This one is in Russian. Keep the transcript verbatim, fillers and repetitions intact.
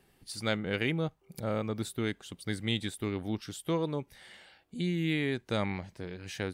знамя Рима э, над историей, собственно, изменить историю в лучшую сторону. И там это решают